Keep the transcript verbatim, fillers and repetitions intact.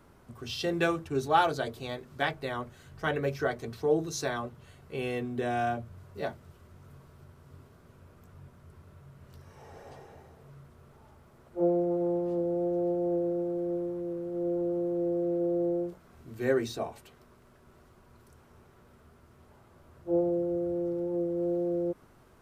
crescendo to as loud as I can, back down, trying to make sure I control the sound, and uh, yeah. Very soft.